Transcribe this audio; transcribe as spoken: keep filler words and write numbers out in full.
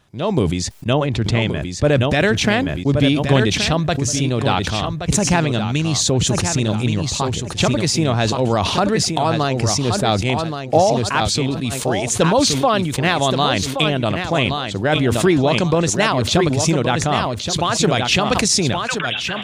No movies, no entertainment. No movies, but a no better trend would be going to Chumba Casino dot com. It's like having a mini social casino in your pocket. Chumba Casino has over one hundred online casino-style games, all absolutely free. It's the most fun you can have online and on a plane. So grab your free welcome bonus now at Chumba Casino dot com. Sponsored by Chumba Casino.